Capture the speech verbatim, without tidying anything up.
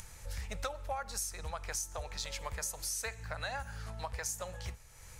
Então pode ser uma questão que a gente, uma questão seca, né? Uma questão que